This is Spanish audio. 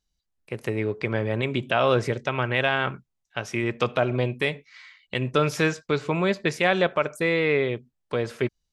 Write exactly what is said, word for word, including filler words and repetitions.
que te digo que me habían invitado de cierta manera, así de totalmente. Entonces, pues fue muy especial y aparte, pues fui